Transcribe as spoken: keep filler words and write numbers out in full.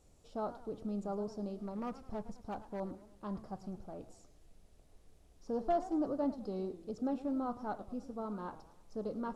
shot, which means I'll also need my multi-purpose platform and cutting plates. So the first thing that we're going to do is measure and mark out a piece of our mat so that it matches